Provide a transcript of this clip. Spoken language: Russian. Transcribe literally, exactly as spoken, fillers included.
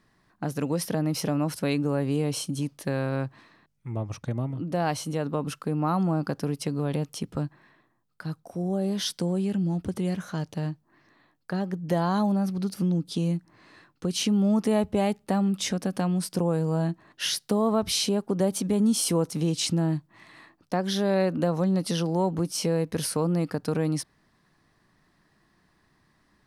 а с другой стороны, все равно в твоей голове сидит... Бабушка и мама? Да, сидят бабушка и мама, которые тебе говорят, типа, какое что ярмо патриархата? Когда у нас будут внуки? Почему ты опять там что-то там устроила? Что вообще, куда тебя несет вечно? Также довольно тяжело быть персоной, которая не...